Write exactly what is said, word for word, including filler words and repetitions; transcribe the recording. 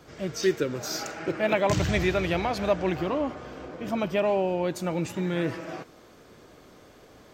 Έτσι. Πείτε μας. Ένα καλό παιχνίδι ήταν για μας μετά από πολύ καιρό. Είχαμε καιρό έτσι να αγωνιστούμε